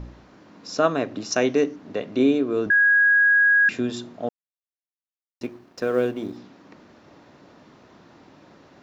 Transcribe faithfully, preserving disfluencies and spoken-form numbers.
some have decided that they will deal with issues only sectorally